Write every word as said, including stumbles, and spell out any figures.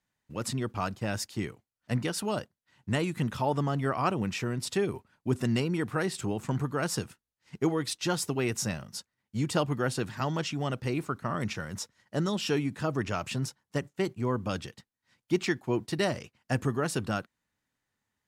what's in your podcast queue. And guess what? Now you can call them on your auto insurance too with the Name Your Price tool from Progressive. It works just the way it sounds. You tell Progressive how much you want to pay for car insurance, and they'll show you coverage options that fit your budget. Get your quote today at progressive dot com.